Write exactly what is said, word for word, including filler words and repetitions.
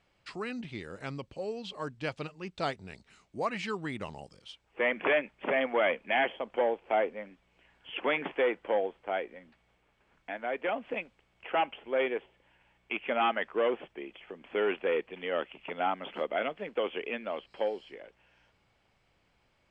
trend here, and the polls are definitely tightening. What is your read on all this? Same thing, same way. National polls tightening, swing state polls tightening. And I don't think Trump's latest economic growth speech from Thursday at the New York Economics Club, I don't think those are in those polls yet.